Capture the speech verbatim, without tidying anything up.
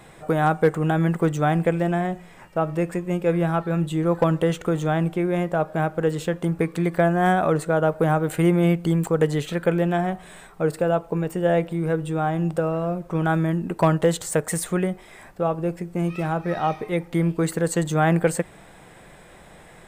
आपको यहाँ पे टूर्नामेंट को ज्वाइन कर लेना है। तो आप देख सकते हैं कि अभी यहाँ पे हम जीरो कॉन्टेस्ट को ज्वाइन किए हुए हैं। तो आपको यहाँ पे रजिस्टर टीम पे क्लिक करना है और उसके बाद आपको यहाँ पे फ्री में ही टीम को रजिस्टर कर लेना है। और उसके बाद आपको मैसेज आया कि you have join the tournament contest successfully. तो आप देख सकते हैं कि यहाँ पे आप एक टीम को इस तरह से ज्वाइन कर सकते